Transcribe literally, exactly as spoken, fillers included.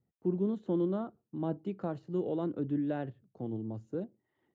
Kurgunun sonuna maddi karşılığı olan ödüller konulması.